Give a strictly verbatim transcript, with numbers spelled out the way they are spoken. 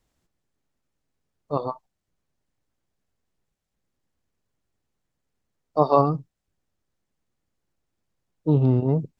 Aham, aham, uhum.